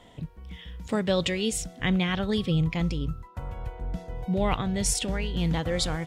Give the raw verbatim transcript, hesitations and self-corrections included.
For Builderies, I'm Natalie Van Gundy. More on this story and others are